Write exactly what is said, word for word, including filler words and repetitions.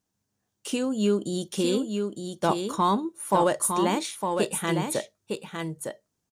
quek dot com forward slash headhunted.